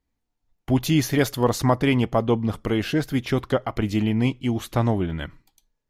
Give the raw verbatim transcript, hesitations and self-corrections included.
Пути и средства рассмотрения подобных происшествий четко определены и установлены.